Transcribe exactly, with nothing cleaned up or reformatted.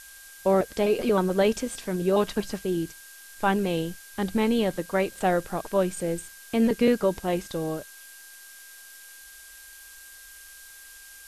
or update you on the latest from your Twitter feed. Find me, and many other great Seroproc voices, in the Google Play Store.